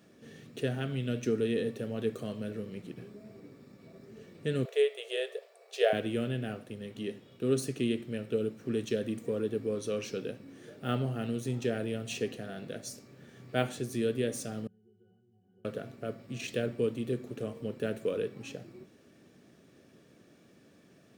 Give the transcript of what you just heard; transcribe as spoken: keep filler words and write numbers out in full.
که همینا جلوی اعتماد کامل رو میگیره. یه نکته دیگه جریان نقدینگیه. درسته که یک مقدار پول جدید وارد بازار شده، اما هنوز این جریان شکننده است. بخش زیادی از سرمایه دادن و بیشتر با دید کوتاه مدت وارد میشن.